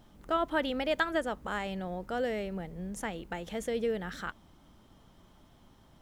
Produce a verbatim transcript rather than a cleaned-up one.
ก็พอดีไม่ได้ตั้งใจจะไปเนอะก็เลยเหมือนใส่ไปแค่เสื้อยืดนะคะ